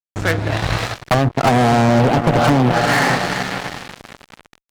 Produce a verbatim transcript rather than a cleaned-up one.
for that. Uh, uh,